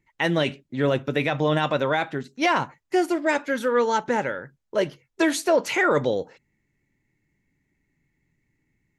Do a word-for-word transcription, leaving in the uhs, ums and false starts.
And like, you're like, but they got blown out by the Raptors. Yeah, because the Raptors are a lot better. Like, they're still terrible.